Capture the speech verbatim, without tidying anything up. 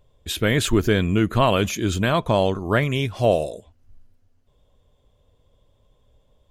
Space within New College is now called Rainey Hall.